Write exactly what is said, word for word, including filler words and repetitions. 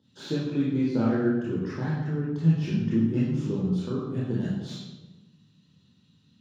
simply desired to attract her attention to influence her evidence.